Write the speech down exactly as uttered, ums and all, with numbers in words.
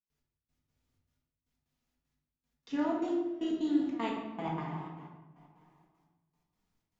教育委員会から